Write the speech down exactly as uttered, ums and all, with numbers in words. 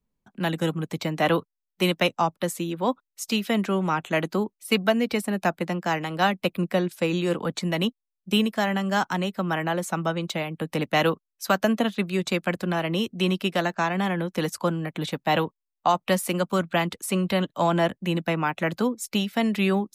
నలుగురు మృతి చెందారు. దీనిపై ఆప్టస్ సీఈఓ స్టీఫెన్ రూ మాట్లాడుతూ సిబ్బంది చేసిన తప్పిదం కారణంగా టెక్నికల్ ఫెయిల్యూర్ వచ్చిందని, దీని కారణంగా అనేక మరణాలు సంభవించాయంటూ తెలిపారు. స్వతంత్ర రివ్యూ చేపడుతున్నారని, దీనికి గల కారణాలను తెలుసుకోనున్నట్లు చెప్పారు. ఆప్టస్ సింగపూర్ బ్రాంచ్ సింగ్టన్ ఓనర్ దీనిపై మాట్లాడుతూ స్టీఫెన్ రియూ